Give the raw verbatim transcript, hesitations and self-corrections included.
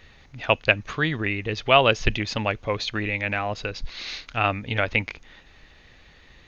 help them pre-read as well as to do some like post-reading analysis. Um, you know, I think